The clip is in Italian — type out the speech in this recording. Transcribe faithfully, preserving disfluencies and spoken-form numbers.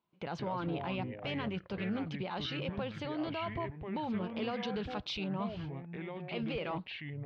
Te la suoni, hai appena detto che non ti piaci e poi il secondo dopo, boom, elogio del faccino. È vero?